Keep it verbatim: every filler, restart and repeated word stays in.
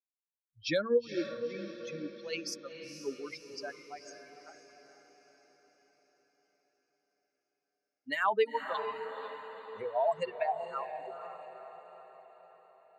generally agree to place a communal worship and sacrifice. Now they were gone. They were all headed back out.